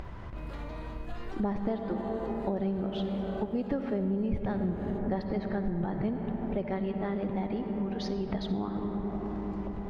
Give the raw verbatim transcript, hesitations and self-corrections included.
Baztertu, oraingoz, ukitu feministadun gazte euskaldun baten prekarietateri buruz egitasmoa.